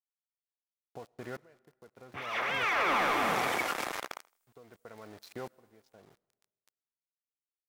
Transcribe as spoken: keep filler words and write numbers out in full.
Posteriormente fue trasladado a la donde permaneció por diez años.